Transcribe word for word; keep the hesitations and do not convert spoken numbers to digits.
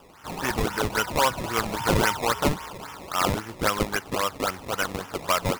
see, the, the, the source is going to be very important. Uh, this is the only source and for them it's a part of